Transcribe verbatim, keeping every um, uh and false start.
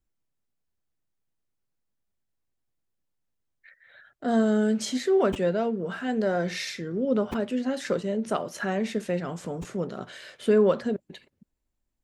嗯，其实我觉得武汉的食物的话，就是它首先早餐是非常丰富的，所以我特别推。